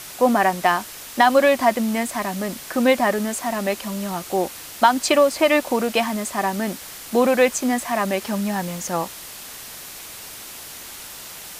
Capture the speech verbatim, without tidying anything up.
고 말한다. 나무를 다듬는 사람은 금을 다루는 사람을 격려하고 망치로 쇠를 고르게 하는 사람은 모루를 치는 사람을 격려하면서